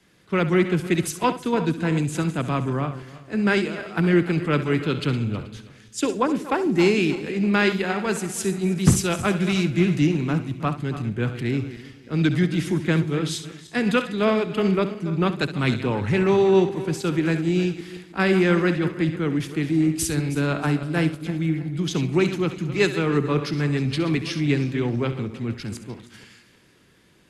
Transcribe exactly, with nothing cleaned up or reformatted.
Collaborator Felix Otto, at the time in Santa Barbara, and my uh, American collaborator John Lott. So one fine day, in my, I was in this uh, ugly building, my department in Berkeley, on the beautiful campus, and John Lott knocked at my door. Hello, Professor Villani, I uh, read your paper with Felix, and uh, I'd like to we do some great work together about Riemannian geometry and your work on optimal transport.